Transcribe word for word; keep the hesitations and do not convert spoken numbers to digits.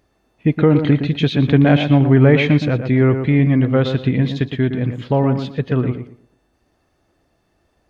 He currently teaches international relations at the European University Institute in Florence, Italy.